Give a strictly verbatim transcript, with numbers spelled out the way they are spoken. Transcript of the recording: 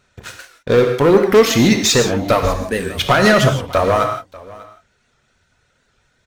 eh, productos y se montaba en España o se montaba